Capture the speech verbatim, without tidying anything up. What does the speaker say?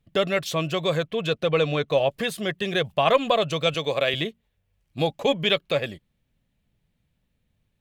Internet ସଂଯୋଗ ହେତୁ ଯେତେବେଳେ ମୁଁ ଏକ ଅଫିସ୍ ମିଟିଂରେ ବାରମ୍ବାର ଯୋଗାଯୋଗ ହରାଇଲି, ମୁଁ ଖୁବ୍ ବିରକ୍ତ ହେଲି।